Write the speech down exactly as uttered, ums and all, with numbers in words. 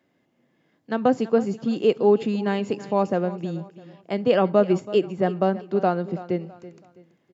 Number sequence is T eight zero three nine six four seven V and date of birth is eight December two thousand fifteen